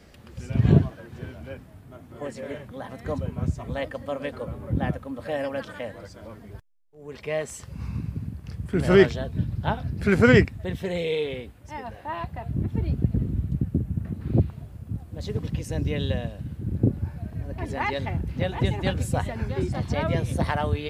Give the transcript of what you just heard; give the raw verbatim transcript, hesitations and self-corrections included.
الله يحفظكم، الله يكبر بكم، الله يعطيكم الخير اولاد الخير. اول كاس في الفريق. ها؟ في الفريق. في الفريق. هاكا في الفريق. ماشي دوك الكيسان ديال الكيسان ديال ديال ديال ديال بصح، ديال الصحراويه.